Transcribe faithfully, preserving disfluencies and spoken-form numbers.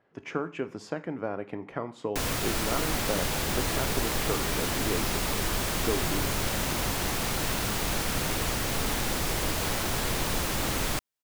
The Church of the Second Vatican Council is not in fact the Catholic Church of the ages. Go to